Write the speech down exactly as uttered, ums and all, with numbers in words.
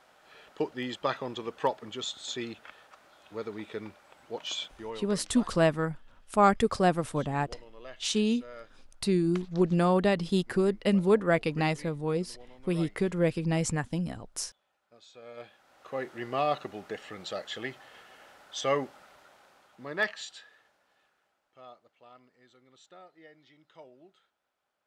put these back onto the prop and just see whether we can watch the oil. She was too clever, far too clever for that. She, too, would know that he could and would recognize her voice where he could recognize nothing else. That's a quite remarkable difference, actually. So, my next part of the plan is I'm going to start the engine cold.